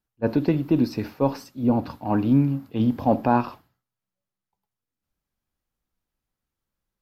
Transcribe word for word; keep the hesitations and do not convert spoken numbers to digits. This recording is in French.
La totalité de ses forces y entre en ligne et y prend part.